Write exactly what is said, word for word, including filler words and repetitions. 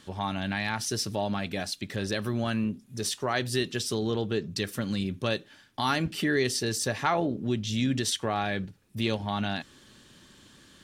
Hannah, and I ask this of all my guests because everyone describes it just a little bit differently, but I'm curious as to how would you describe the Ohana?